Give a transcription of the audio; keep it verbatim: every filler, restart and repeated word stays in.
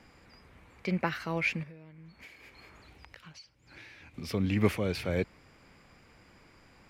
den Bach rauschen hören. Krass. So ein liebevolles Verhältnis.